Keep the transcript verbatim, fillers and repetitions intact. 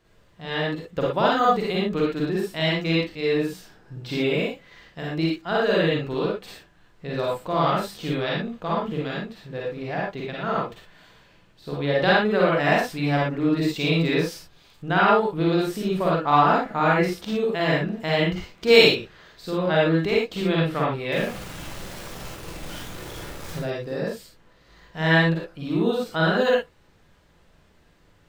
and the one of the input to this AND gate is J, and the other input is of course Q N complement that we have taken out. So we are done with our S. We have to do these changes. Now we will see for R. R is Q N and K. So I will take Q N from here like this and use another